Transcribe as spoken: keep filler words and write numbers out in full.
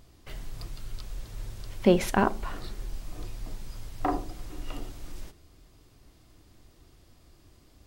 face up.